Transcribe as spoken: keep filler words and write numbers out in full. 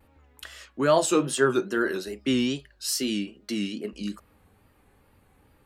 We also observe that there is a B, C, D, and E